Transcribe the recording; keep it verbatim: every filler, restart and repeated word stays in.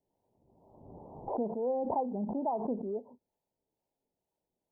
此时他已经知道自己